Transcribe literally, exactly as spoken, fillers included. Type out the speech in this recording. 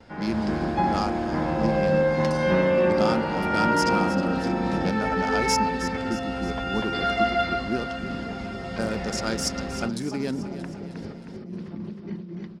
neben Irak, Libyen, Iran, Afghanistan, also die Länder an der heißen zugeführt wurde oder zugeführt wird. Das heißt, an Syrien